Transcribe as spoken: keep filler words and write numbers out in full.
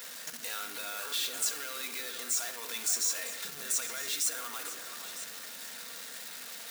And uh, she had some really good, insightful things to say. And it's like right as she said it, I'm like,